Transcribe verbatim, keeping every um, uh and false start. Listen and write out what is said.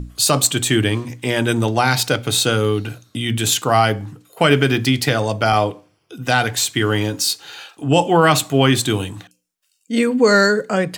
substituting. And in the last episode, you described quite a bit of detail about that experience. What were us boys doing? You were a